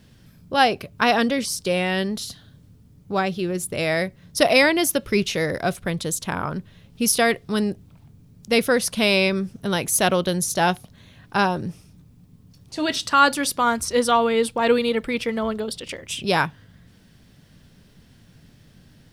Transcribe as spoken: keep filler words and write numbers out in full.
like, I understand why he was there. So Aaron is the preacher of Prentice Town. He started when they first came and like settled and stuff. Um, to which Todd's response is always, why do we need a preacher? No one goes to church. Yeah.